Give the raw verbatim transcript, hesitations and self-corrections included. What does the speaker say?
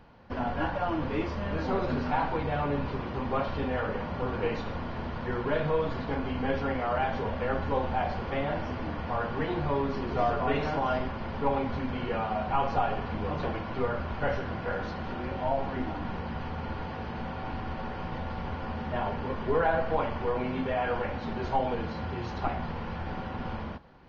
Uh, not down in the basement? This hose is halfway down into the combustion area for the basement. Your red hose is going to be measuring our actual airflow past the fans. Our green hose is our baseline going to the uh, outside, if you will, okay. So we can do our pressure comparison. So we all three ones. Now, we're at a point where we need to add a ring, so this home is, is tight.